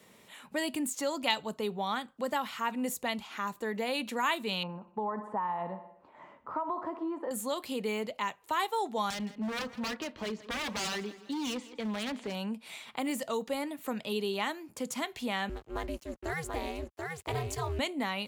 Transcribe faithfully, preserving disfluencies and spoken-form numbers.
where they can still get what they want without having to spend half their day driving, Lord said. Crumble Cookies is located at five oh one North Marketplace Boulevard East in Lansing and is open from eight a.m. to ten p.m. Monday through Thursday, Thursday and until midnight